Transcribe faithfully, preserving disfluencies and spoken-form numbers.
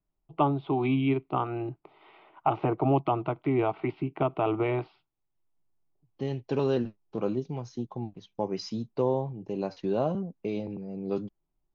tan subir, tan hacer como tanta actividad física, tal vez. Dentro del naturalismo así como que suavecito de la ciudad, en, en los